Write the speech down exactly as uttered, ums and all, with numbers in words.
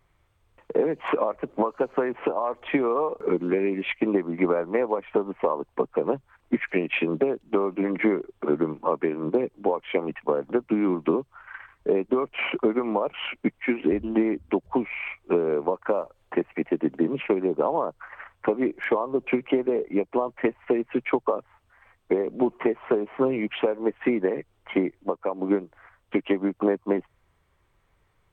Evet, artık vaka sayısı artıyor. Ölülere ilişkin de bilgi vermeye başladı Sağlık Bakanı. Üç gün içinde dördüncü ölüm haberini de bu akşam itibariyle duyurdu. Dört ölüm var. üç yüz elli dokuz vaka tespit edildiğini söyledi ama tabii şu anda Türkiye'de yapılan test sayısı çok az ve bu test sayısının yükselmesiyle, ki bakan bugün Türkiye Büyük Millet Meclisi